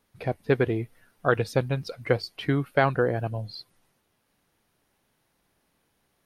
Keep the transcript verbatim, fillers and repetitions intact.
In captivity are descendants of just two founder animals.